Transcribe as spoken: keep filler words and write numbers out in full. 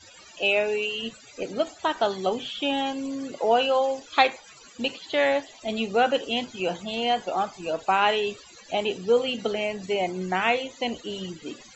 airy. It looks like a lotion, oil type mixture, and you rub it into your hands or onto your body, and it really blends in nice and easy.